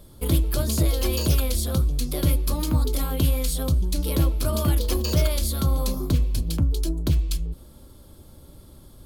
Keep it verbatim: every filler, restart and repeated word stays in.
Rico se ve eso, te ves como travieso. Quiero probar tu beso.